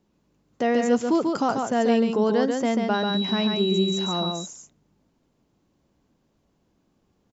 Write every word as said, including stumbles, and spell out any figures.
There is a food court selling Golden Sand Bun behind Daisy's house.